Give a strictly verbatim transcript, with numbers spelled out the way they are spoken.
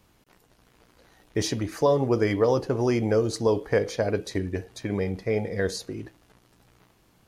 It should be flown with a relatively nose-low pitch attitude to maintain airspeed.